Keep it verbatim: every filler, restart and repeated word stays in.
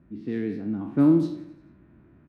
series and now films.